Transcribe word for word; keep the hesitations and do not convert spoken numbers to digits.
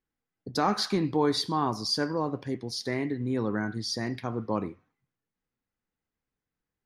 A darkskinned boy smiles as several other people stand and kneel around his sand covered body.